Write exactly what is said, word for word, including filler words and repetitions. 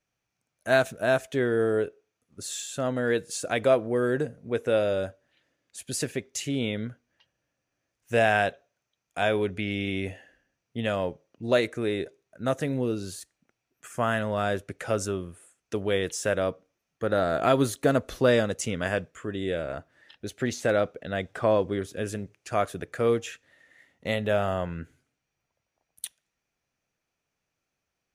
af- after the summer, it's I got word with a specific team that I would be, you know, likely nothing was finalized because of the way it's set up, but uh, I was gonna play on a team. I had pretty, uh, it was pretty set up, and I called. We were I was in talks with the coach, and um,